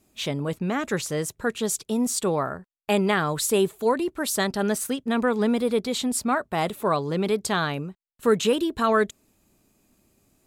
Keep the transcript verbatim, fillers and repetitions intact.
with mattresses purchased in-store. And now save forty percent on the Sleep Number limited edition smart bed for a limited time. For J D Power